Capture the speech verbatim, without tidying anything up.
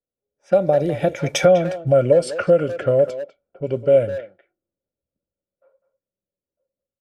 Somebody had returned my lost credit card to the bank.